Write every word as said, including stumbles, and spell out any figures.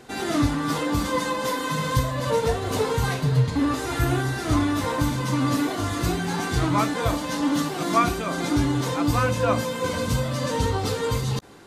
Avanzo, avanzo, avanzo.